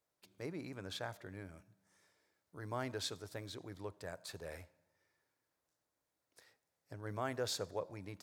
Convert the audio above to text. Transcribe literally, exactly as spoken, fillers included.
maybe even this afternoon, remind us of the things that we've looked at today. And remind us of what we need